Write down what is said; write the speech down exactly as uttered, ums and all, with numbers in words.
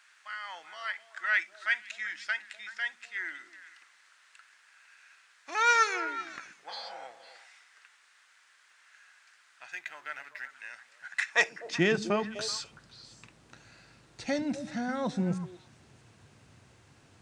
Wow, Mike, great. Thank you, thank you, thank you. Woo! Wow. I think I'll go and have a drink now. Okay. Cheers, folks. ten thousand